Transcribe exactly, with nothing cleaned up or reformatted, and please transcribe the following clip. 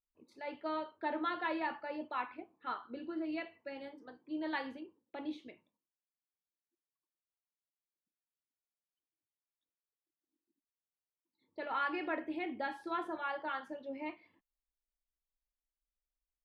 It's like Karma का ये आपका ये पार्ट है। हाँ बिल्कुल सही है, पेनेंस मतलब पीनलाइजिंग पनिशमेंट। चलो आगे बढ़ते हैं, दसवां सवाल का आंसर जो है